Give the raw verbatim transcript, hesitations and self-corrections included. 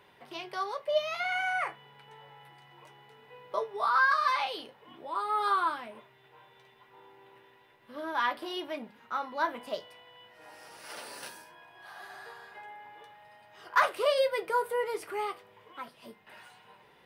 I can't go up here! But why? Why? Ugh, I can't even um levitate. I can't even go through this crack. I hate this.